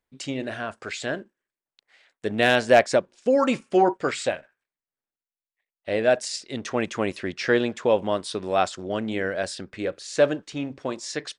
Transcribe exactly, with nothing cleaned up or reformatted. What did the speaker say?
eighteen point five percent. The NASDAQ's up forty-four percent. Hey, that's in twenty twenty-three, trailing twelve months, so the last one year, S and P up seventeen point six